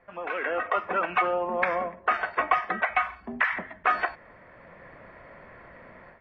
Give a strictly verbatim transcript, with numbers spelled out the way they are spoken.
பக்கம் போவோம்.